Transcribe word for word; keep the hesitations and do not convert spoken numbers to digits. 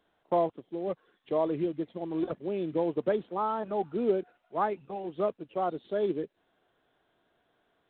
across the floor. Charlie Hill gets on the left wing, goes the baseline, no good. Wright goes up to try to save it.